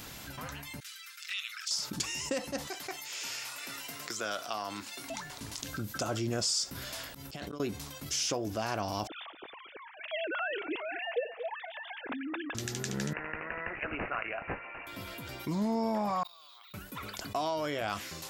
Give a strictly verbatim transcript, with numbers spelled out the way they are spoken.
Because the um, dodginess, can't really show that off. At least not yet. Oh yeah.